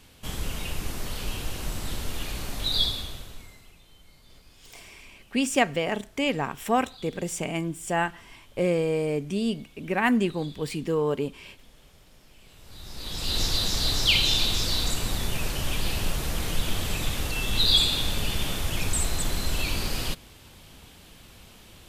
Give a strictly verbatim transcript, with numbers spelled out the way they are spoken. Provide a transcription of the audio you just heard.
Qui si avverte la forte presenza eh, di grandi compositori.